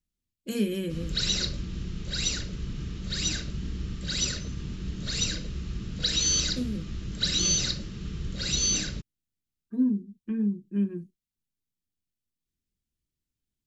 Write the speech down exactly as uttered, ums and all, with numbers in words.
ええええええ。ええ。うん、うん、うん。